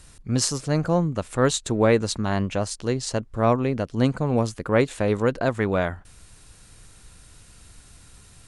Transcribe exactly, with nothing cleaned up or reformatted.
Missus Lincoln, the first to weigh this man justly, said proudly that Lincoln was the great favorite everywhere.